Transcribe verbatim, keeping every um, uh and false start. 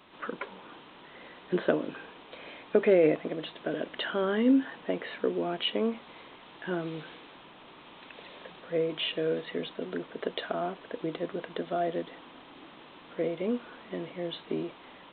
purple, and so on. Okay, I think I'm just about out of time. Thanks for watching. Um, the braid shows, here's the loop at the top that we did with a divided braiding, and here's the